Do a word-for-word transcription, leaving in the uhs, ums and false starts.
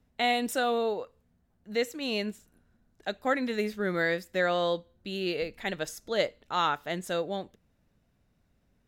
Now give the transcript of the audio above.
And so this means, according to these rumors, there'll be kind of a split off. And so it won't